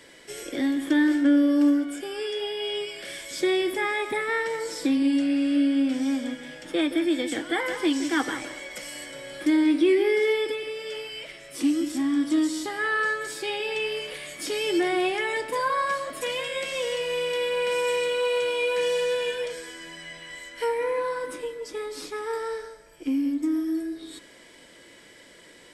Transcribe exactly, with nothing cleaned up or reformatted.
缘分不停，谁在担心？谢谢这题这首《真情告白》的雨滴，轻敲着伤心，凄美而动听。而我听见下雨的。